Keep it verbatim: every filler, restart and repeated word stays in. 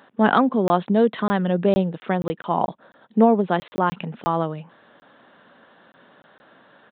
My uncle lost no time in obeying the friendly call, nor was I slack in following.